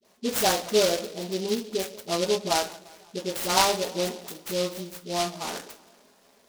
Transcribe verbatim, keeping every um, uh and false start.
If thou could, and beneath just a little bud, with a sigh that went to Josie's warm heart.